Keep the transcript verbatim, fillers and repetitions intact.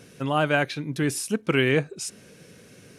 in live action into a slippery